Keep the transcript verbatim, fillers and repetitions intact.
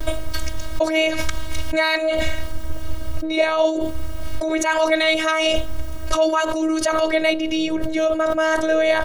โอเคงานเดี๋ยวกูไปจ้างออร์แกไนซ์ให้เพราะว่ากูรู้จักออร์แกไนซ์ดีๆเยอะมากๆเลยอะ